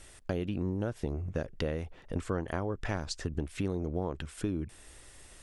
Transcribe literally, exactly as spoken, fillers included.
I had eaten nothing that day, and for an hour past had been feeling the want of food.